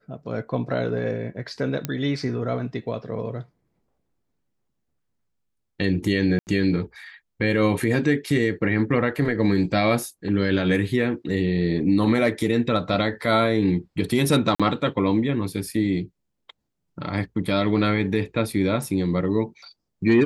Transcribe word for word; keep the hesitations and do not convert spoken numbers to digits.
La puedes comprar de Extended Release y dura veinticuatro horas. Entiendo, entiendo. Pero fíjate que, por ejemplo, ahora que me comentabas eh, lo de la alergia, eh, no me la quieren tratar acá en... Yo estoy en Santa Marta, Colombia, no sé si has escuchado alguna vez de esta ciudad, sin embargo, yo he ido